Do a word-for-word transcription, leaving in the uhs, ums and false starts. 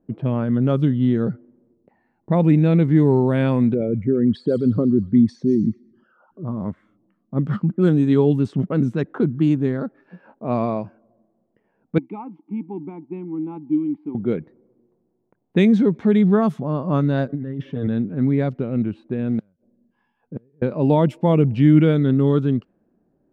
time, another year. Probably none of you were around uh, during seven hundred B C. Uh, I'm probably the oldest ones that could be there. Uh, but God's people back then were not doing so good. Things were pretty rough on, on that nation, and, and we have to understand that. A large part of Judah and the northern